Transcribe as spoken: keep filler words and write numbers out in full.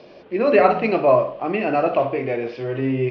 you know the other thing about I mean another topic that is really